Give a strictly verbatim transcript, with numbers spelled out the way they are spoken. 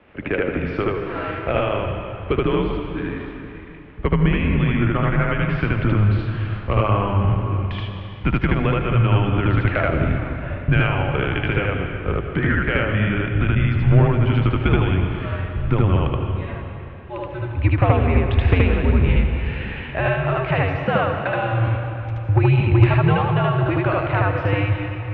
the cavities. So, um, but those, but mainly they're not going to have any symptoms um, that's going to let them know that there's a cavity. Now, if they have a, a bigger cavity that, that needs more than just a filling, they'll know that. You'd probably be able to feel it, wouldn't you? Uh, okay, so um, we, we have not known that we've got a cavity